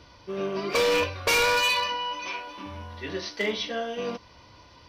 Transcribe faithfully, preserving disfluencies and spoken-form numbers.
To the station.